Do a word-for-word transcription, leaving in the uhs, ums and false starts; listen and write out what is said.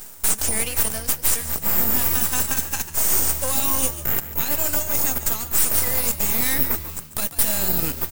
security for those who serve? Well, I don't know if we have top security there, but um,